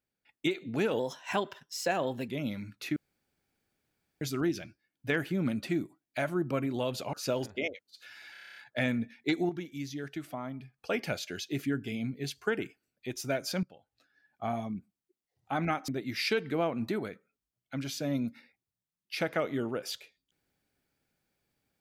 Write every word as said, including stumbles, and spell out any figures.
it will help sell the game to. Here's the reason. They're human too. Everybody loves art sells games. And it will be easier to find playtesters if your game is pretty. It's that simple. Um, I'm not saying that you should go out and do it. I'm just saying check out your risk.